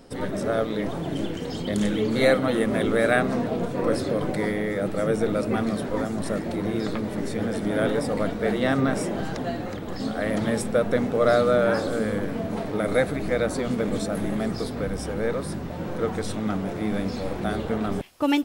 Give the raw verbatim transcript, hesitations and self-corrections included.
Indispensable en el invierno y en el verano, pues porque a través de las manos podemos adquirir infecciones virales o bacterianas. En esta temporada eh, la refrigeración de los alimentos perecederos creo que es una medida importante. Una